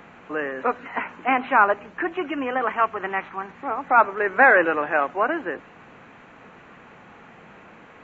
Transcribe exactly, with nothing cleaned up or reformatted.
Liz. Look, Aunt Charlotte, could you give me a little help with the next one? Well, probably very little help. What is it?